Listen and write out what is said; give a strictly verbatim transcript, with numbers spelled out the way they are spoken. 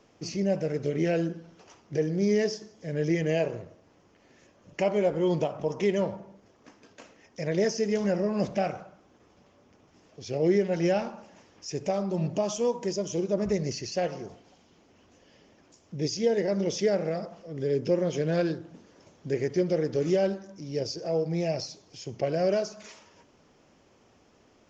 Oficina territorial del MIDES en el I N R. Cape la pregunta, ¿por qué no? En realidad sería un error no estar. O sea, hoy en realidad se está dando un paso que es absolutamente necesario. Decía Alejandro Sierra, el director nacional de gestión territorial, y hago mías sus palabras,